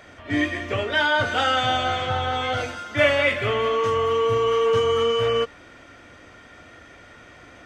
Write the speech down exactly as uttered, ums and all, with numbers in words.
Ito lamang, grade